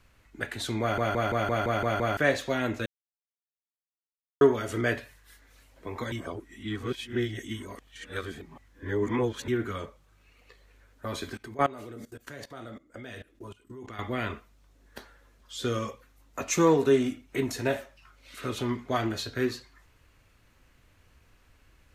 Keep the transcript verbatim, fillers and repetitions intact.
making some wow, wow, wow, wow, wow, wow, wow. First one thing, or whatever med. I'm going to eat out, you've really eat out everything. And it was most year ago. And I said, the, the one I'm going to, the first man I made was rhubarb wine. So I trolled the internet for some wine recipes.